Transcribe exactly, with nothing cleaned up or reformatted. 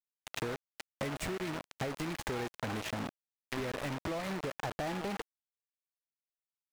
ensuring hygienic storage conditions. We are employing the abandoned